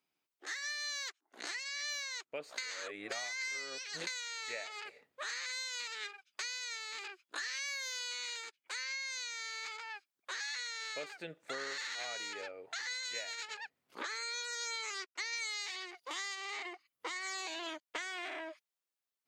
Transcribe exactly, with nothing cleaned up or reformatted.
What's right off Jack? Bustin' for audio, Jack.